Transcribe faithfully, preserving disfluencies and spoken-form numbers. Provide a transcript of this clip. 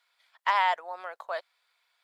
I had one more question.